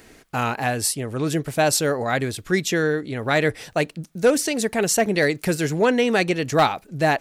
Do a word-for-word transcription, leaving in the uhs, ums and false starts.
uh, as, you know, religion professor, or I do as a preacher, you know, writer. Like those things are kind of secondary because there's one name I get to drop that